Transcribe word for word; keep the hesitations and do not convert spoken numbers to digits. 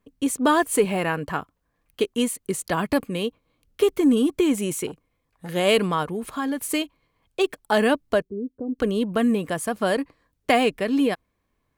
इस बात से हैरान था कि इस स्टार्ट अप ने कितनी तेजी से गैर मारूफ हालत से एक अरब पति कंपनी बनने का सफर तय कर लिया।